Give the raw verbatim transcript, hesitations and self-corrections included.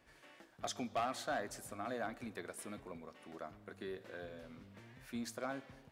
A Scomparsa è eccezionale anche l'integrazione con la muratura, perché ehm, Finstral